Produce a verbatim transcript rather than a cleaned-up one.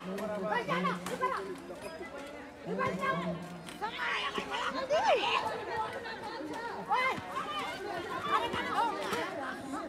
Sama yang